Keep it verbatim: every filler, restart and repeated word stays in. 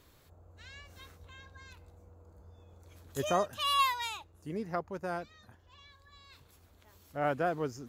It's all. Do you need help with that? Uh, that was